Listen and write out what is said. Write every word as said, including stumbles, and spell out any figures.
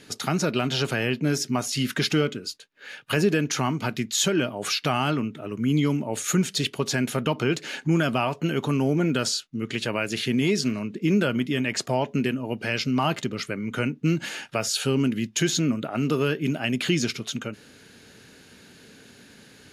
das transatlantische Verhältnis massiv gestört ist. Präsident Trump hat die Zölle auf Stahl und Aluminium auf fünfzig Prozent verdoppelt. Nun erwarten Ökonomen, dass möglicherweise Chinesen und Inder mit ihren Exporten den europäischen Markt überschwemmen könnten, was Firmen wie Thyssen und andere in eine Krise stürzen könnte.